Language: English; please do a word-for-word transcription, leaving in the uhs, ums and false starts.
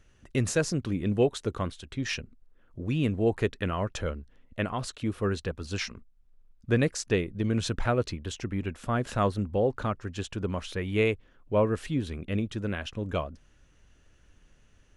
incessantly invokes the Constitution, we invoke it in our turn and ask you for his deposition. The next day, the municipality distributed five thousand ball cartridges to the Marseillais while refusing any to the National Guard.